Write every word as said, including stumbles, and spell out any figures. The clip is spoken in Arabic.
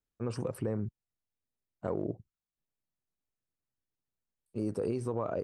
انا اشوف افلام او ايه ده، ايه طبعا.